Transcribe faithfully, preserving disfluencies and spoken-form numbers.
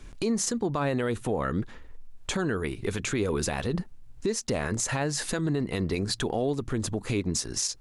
In simple binary form, ternary if a trio is added, this dance has feminine endings to all the principal cadences.